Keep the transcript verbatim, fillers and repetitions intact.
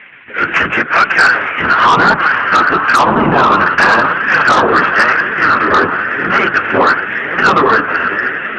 Attention podcast in honor of the commonly known as Star Wars Day, in other words, May the fourth. In other words,